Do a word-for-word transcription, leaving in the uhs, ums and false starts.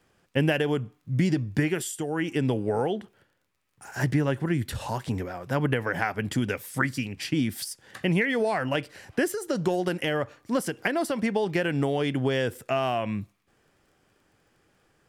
and that it would be the biggest story in the world, I'd be like, what are you talking about? That would never happen to the freaking Chiefs. And here you are. Like, this is the golden era. Listen, I know some people get annoyed with, um,